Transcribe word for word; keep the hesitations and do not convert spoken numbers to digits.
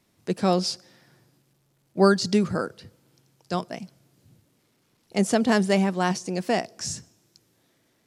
because words do hurt, don't they? And sometimes they have lasting effects.